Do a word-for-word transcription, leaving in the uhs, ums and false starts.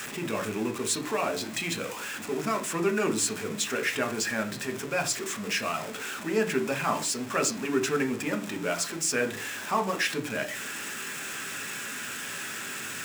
He darted a look of surprise at Tito, but without further notice of him stretched out his hand to take the basket from the child, re-entered the house, and presently returning with the empty basket, said, "How much to pay?"